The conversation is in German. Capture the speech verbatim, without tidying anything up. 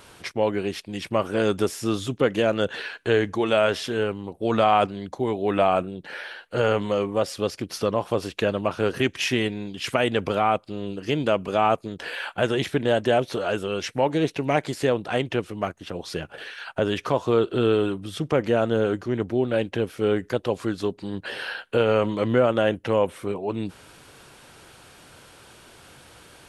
Schmorgerichten. Ich mache äh, das äh, super gerne. Äh, Gulasch, ähm, Rouladen, Kohlrouladen. Ähm, äh, was was gibt's da noch, was ich gerne mache? Rippchen, Schweinebraten, Rinderbraten. Also ich bin ja der, also Schmorgerichte mag ich sehr und Eintöpfe mag ich auch sehr. Also ich koche äh, super gerne grüne Bohneneintopfe, Kartoffelsuppen, ähm, Möhreneintopf und